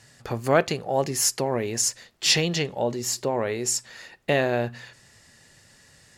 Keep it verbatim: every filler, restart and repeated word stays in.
perverting all these stories, changing all these stories, uh,